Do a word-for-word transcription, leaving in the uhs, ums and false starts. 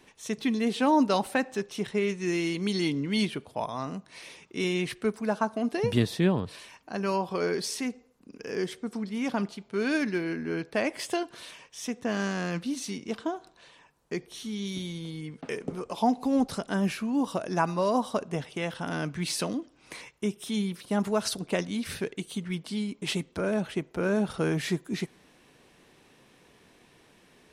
C'est une légende, en fait, tirée des Mille et une nuits, je crois. Hein. Et je peux vous la raconter ? Bien sûr. Alors, euh, c'est, euh, je peux vous lire un petit peu le, le texte. C'est un vizir euh, qui euh, rencontre un jour la mort derrière un buisson et qui vient voir son calife et qui lui dit « J'ai peur, j'ai peur, euh, j'ai... j'ai